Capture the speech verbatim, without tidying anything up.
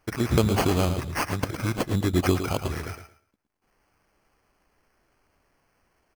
Quickly from the surroundings and for each individual calculator.